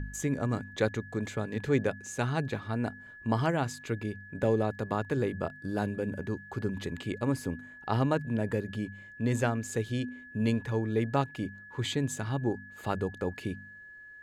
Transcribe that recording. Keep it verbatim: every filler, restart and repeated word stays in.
ꯂꯤꯁꯤꯡ ꯑꯃ ꯆꯥꯇ꯭ꯔꯨꯛ ꯀꯨꯟꯊ꯭ꯔꯥ ꯅꯤꯊꯣꯏꯗ ꯁꯥꯍ ꯖꯍꯥꯟꯅ ꯃꯍꯥꯔꯥꯁꯇ꯭ꯔꯒꯤ ꯗꯧꯂꯥꯇꯥꯕꯥꯗꯇ ꯂꯩꯕ ꯂꯥꯟꯕꯟ ꯑꯗꯨ ꯈꯨꯗꯨꯝ ꯆꯟꯈꯤ ꯑꯃꯁꯨꯡ ꯑꯍꯃꯗꯅꯒꯔꯒꯤ ꯅꯤꯖꯥꯝ ꯁꯥꯍꯤ ꯅꯤꯡꯊꯧ ꯂꯩꯕꯥꯛꯀꯤ ꯍꯨꯁꯦꯟ ꯁꯥꯍꯕꯨ ꯐꯥꯗꯣꯛ ꯇꯧꯈꯤ꯫